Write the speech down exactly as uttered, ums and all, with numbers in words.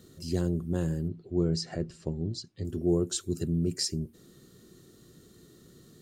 The young man wears headphones and works with a mixing